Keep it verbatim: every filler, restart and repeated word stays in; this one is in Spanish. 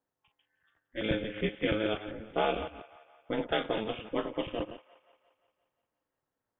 El edificio de la central cuenta con dos cuerpos hornos.